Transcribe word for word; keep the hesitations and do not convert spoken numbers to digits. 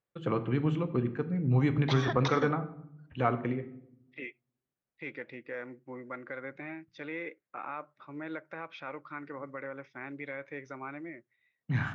तो चलो तुम भी पूछ लो, कोई दिक्कत नहीं, मूवी अपनी थोड़ी सी बंद कर देना फिलहाल के लिए। ठीक ठीक है ठीक है, हम मूवी बंद कर देते हैं। चलिए, आप, हमें लगता है आप शाहरुख खान के बहुत बड़े वाले फैन भी रहे थे एक जमाने में।